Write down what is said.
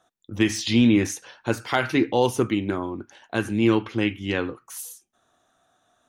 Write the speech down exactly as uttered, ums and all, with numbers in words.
This genus has partly also been known as Neoplagiellus.